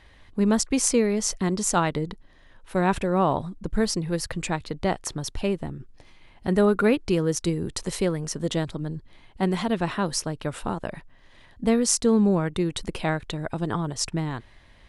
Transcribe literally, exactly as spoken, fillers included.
We must be serious and decided, for after all, the person who has contracted debts must pay them, and though a great deal is due to the feelings of the gentleman and the head of a house like your father, there is still more due to the character of an honest man.